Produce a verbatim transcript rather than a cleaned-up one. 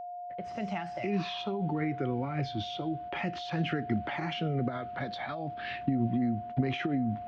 It's fantastic. It is so great that Elias is so pet-centric and passionate about pets' health. You, you make sure you